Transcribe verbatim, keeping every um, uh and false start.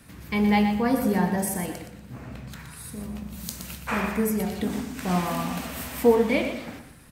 and likewise the other side. So like this you have to uh, fold it